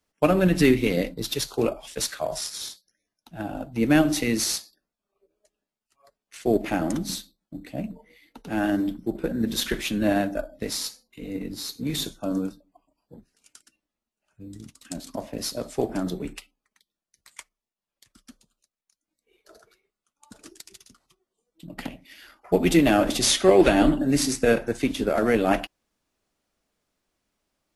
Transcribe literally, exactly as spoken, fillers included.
What I'm going to do here is just call it office costs. Uh, the amount is four pounds, okay, and we'll put in the description there that this is use of home as office at four pounds a week. Okay, what we do now is just scroll down, and this is the, the feature that I really like.